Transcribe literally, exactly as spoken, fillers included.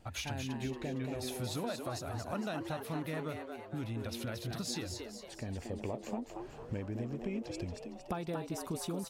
Abstand steht. Wenn es für so etwas eine Online-Plattform gäbe, würde ihn das vielleicht interessieren. Bei der Diskussion